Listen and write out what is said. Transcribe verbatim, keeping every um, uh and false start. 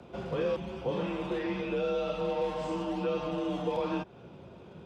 ومن يطع الله ورسوله فقد